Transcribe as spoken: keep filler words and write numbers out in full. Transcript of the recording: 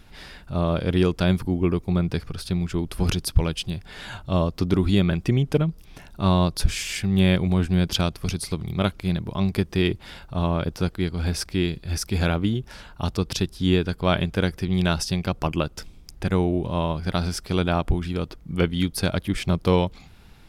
real time v Google dokumentech prostě můžou tvořit společně. To druhý je Mentimeter, což mě umožňuje třeba tvořit slovní mraky nebo ankety, je to takový jako hezky, hezky hravý. A to třetí je taková interaktivní nástěnka Padlet, kterou, která se skvěle dá používat ve výuce, ať už na to,